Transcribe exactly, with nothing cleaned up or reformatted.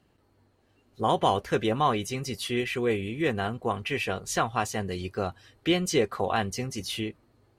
劳保特别贸易经济区是位于越南广治省向化县的一个边界口岸经济区。